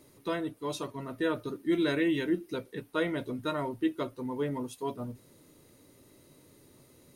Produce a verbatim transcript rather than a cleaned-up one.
botaanikaosakonna teadur Ülle Reier ütleb, et taimed on tänavu pikalt oma võimalust oodanud.